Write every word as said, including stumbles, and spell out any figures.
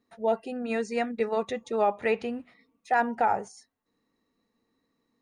working museum devoted to operating tramcars.